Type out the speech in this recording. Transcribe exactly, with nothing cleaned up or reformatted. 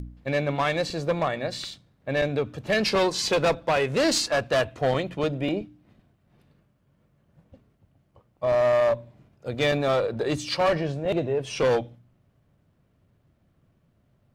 and then the minus is the minus, and then the potential set up by this at that point would be, uh, again, uh, its charge is negative, so